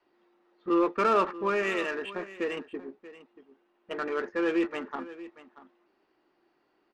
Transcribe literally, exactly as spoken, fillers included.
Su doctorado fue en el Shakespeare Institute, en la Universidad de Birmingham.